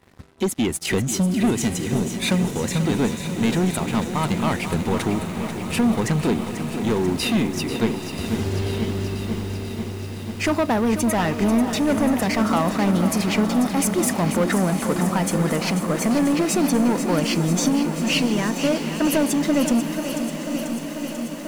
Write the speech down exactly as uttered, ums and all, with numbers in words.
S B S 全新热线节目《生活相对论》，每周一早上八点二十分播出。生活相对，有趣绝对。生活百味尽在耳边，听众朋友们早上好，欢迎您继续收听 S B S 广播中文普通话节目的《生活相对论》热线节目，我是明星，我是李阿飞。那么在今天的节目。